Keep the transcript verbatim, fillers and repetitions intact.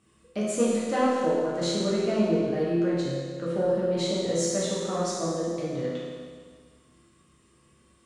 It seemed doubtful whether she would again meet Lady Bridget before her mission as special correspondent ended.